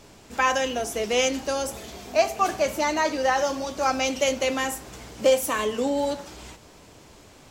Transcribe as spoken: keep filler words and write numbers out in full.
en los eventos, es porque se han ayudado mutuamente en temas de salud.